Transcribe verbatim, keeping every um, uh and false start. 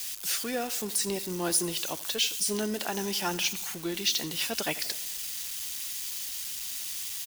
Früher funktionierten Mäuse nicht optisch, sondern mit einer mechanischen Kugel, die ständig verdreckte.